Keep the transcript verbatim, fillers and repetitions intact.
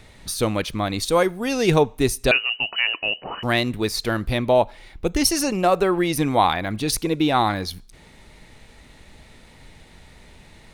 so much money. So I really hope this does trend with Stern Pinball. But this is another reason why, and I'm just going to be honest.